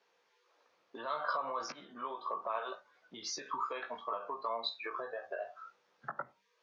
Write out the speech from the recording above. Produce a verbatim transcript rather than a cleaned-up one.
L'un cramoisi, l'autre pâle, ils s'étouffaient contre la potence du réverbère.